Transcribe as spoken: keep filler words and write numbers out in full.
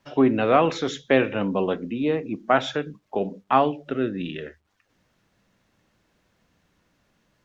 Pasqua i Nadal s'esperen amb alegria i passen com altre dia.